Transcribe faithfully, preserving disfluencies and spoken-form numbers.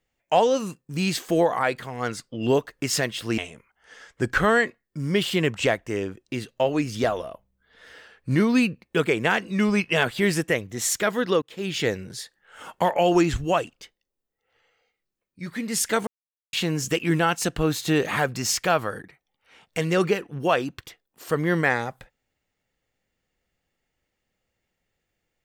All of these four icons look essentially the same. The current mission objective is always yellow. Newly, okay, not newly, now here's the thing. Discovered locations are always white. You can discover locations that you're not supposed to have discovered, and they'll get wiped from your map.